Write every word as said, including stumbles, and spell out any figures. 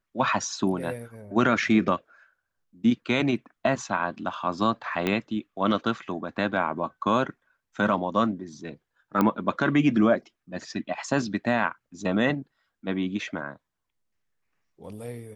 وحسونة ياه. ورشيدة. دي كانت أسعد لحظات حياتي وأنا طفل وبتابع بكار في رمضان بالذات. رم... بكار بيجي دلوقتي بس الإحساس بتاع زمان ما بيجيش معاه. والله